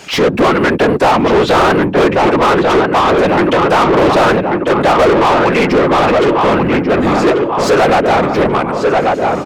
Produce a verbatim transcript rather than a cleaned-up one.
شدون من تنتام روزان تجربان زمان من تنتام روزان تدخل معوني جرمان جرمان زلغتار جرمان زلغتار